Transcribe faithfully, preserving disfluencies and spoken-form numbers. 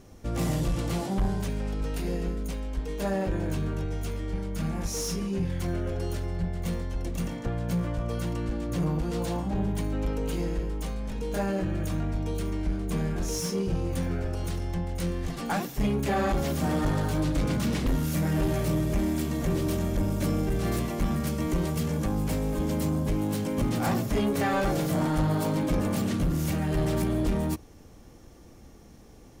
And it won't get better when I see her. No, it won't get better when I see her. I think I found a new friend. I think I found